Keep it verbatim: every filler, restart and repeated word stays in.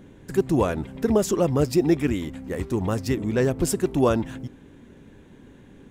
Persekutuan termasuklah masjid negeri iaitu Masjid Wilayah Persekutuan